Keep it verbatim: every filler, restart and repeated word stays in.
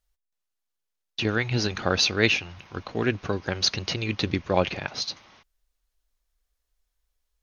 During his incarceration, recorded programs continued to be broadcast.